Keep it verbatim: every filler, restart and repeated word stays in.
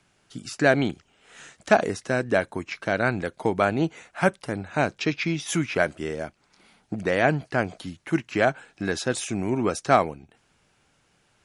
ئیسلامی. تا ئێستا داکۆچکاران لە کۆبانی هەر تەنها چەکی سووکیان پێیە. دەیان تانکی تورکیا لەسەر سنوور وەستاون.